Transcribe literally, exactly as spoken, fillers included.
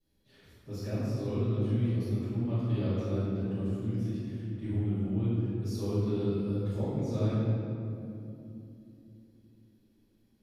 Das Ganze sollte natürlich aus Naturmaterial sein, denn dort fühlt sich die Hummel wohl. Es sollte, äh, trocken sein.